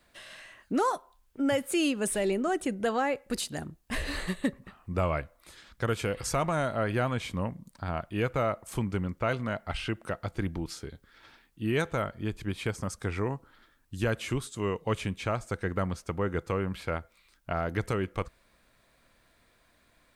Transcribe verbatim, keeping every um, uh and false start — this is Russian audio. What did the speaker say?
Ну, на цій веселій ноті давай почнем. Давай. Короче, самое я начну, и это фундаментальная ошибка атрибуции. И это, я тебе честно скажу, я чувствую очень часто, когда мы с тобой готовимся готовить подкаст.